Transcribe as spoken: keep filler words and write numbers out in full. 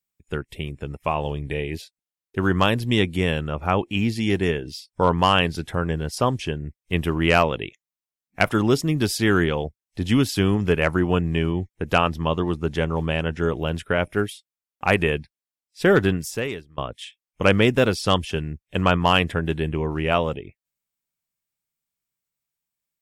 thirteenth and the following days. It reminds me again of how easy it is for our minds to turn an assumption into reality. After listening to Serial, did you assume that everyone knew that Don's mother was the general manager at LensCrafters? I did. Sarah didn't say as much, but I made that assumption and my mind turned it into a reality.